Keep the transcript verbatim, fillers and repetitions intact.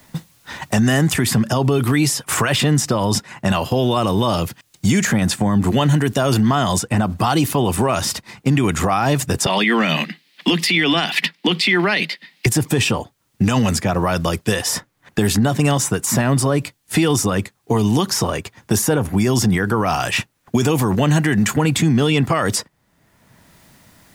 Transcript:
And then through some elbow grease, fresh installs, and a whole lot of love, you transformed one hundred thousand miles and a body full of rust into a drive that's all your own. Look to your left. Look to your right. It's official. No one's got a ride like this. There's nothing else that sounds like, feels like, or looks like the set of wheels in your garage. With over one hundred twenty-two million parts,